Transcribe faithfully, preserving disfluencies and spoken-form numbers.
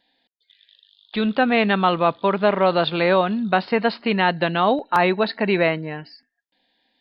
Juntament amb el vapor de Rodes León va ser destinat de nou a aigües caribenyes.